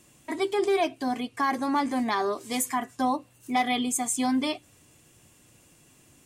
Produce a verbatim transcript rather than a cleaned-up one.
A pesar de que el director Ricardo Maldonado descartó la realización de